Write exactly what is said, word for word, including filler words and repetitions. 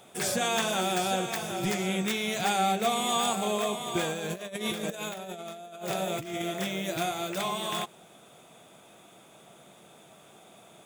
شر ديني على حب حيدر ديني على